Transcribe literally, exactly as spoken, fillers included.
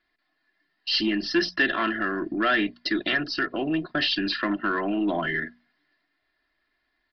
She insisted on her right to answer only questions from her own lawyer.